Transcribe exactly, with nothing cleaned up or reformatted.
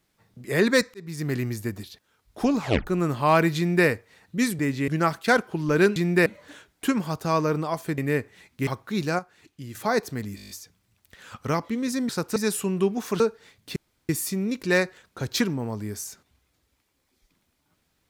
elbette bizim elimizdedir. Kul hakkının haricinde biz de günahkar kulların içinde tüm hatalarını affedeni hakkıyla ifa etmeliyiz. Rabbimizin bize sunduğu bu fırsatı kesinlikle kaçırmamalıyız.